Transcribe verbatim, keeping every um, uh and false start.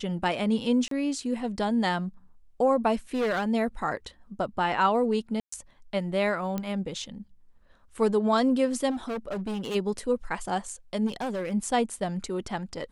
by any injuries you have done them, or by fear on their part, but by our weakness and their own ambition. For the one gives them hope of being able to oppress us, and the other incites them to attempt it.